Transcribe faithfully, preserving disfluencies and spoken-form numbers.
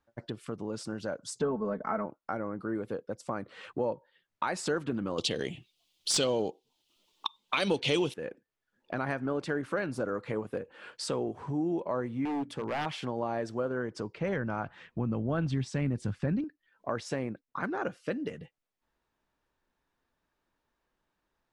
perspective for the listeners that still be like, I don't, I don't agree with it. That's fine. Well, I served in the military, so I'm okay with it. And I have military friends that are okay with it. So who are you to rationalize whether it's okay or not when the ones you're saying it's offending are saying, I'm not offended.